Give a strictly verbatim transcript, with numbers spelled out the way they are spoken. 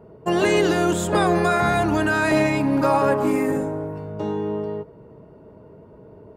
Only lose my mind when I ain't got you.